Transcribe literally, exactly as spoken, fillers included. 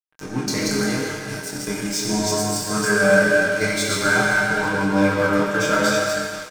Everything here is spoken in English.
The Wu-Tang Clan. That's a Biggie Smalls under uh, gangster rap or one way or another.